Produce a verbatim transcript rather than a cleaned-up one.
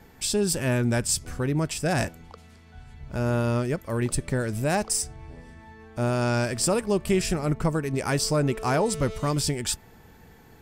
and that's pretty much that. Uh, yep, already took care of that. Uh, exotic location uncovered in the Icelandic Isles by promising ex